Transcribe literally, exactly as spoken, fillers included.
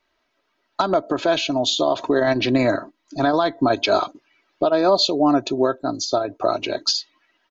I'm a professional software engineer, and I liked my job, but I also wanted to work on side projects.